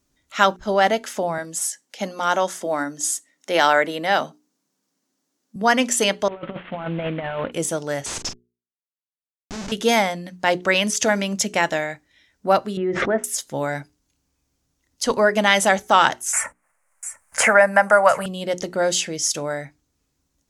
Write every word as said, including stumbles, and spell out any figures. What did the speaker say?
How poetic forms can model forms they already know. One example of a form they know is a list. We begin by brainstorming together what we use lists for: to organize our thoughts, to remember what we need at the grocery store,